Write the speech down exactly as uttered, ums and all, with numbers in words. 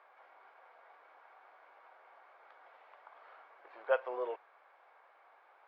If you've got the little